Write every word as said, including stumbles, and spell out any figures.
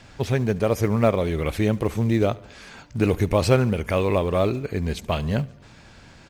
Vamos a intentar hacer una radiografía en profundidad de lo que pasa en el mercado laboral en España.